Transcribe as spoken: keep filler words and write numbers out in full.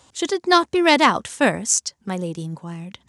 Should it not be read out first? My lady inquired.